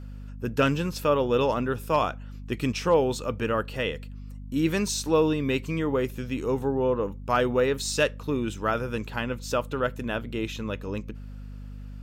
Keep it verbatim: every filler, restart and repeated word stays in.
The dungeons felt a little underthought, the controls a bit archaic. Even slowly making your way through the overworld of, by way of set clues rather than kind of self-directed navigation like A Link Between